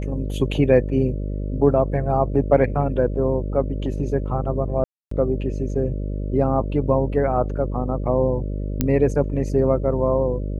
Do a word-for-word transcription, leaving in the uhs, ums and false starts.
मतलब सुखी रहती। बुढ़ापे में आप भी परेशान रहते हो, कभी किसी से खाना बनवा, कभी किसी से, या आपकी बहू के हाथ का खाना खाओ, मेरे से अपनी सेवा करवाओ,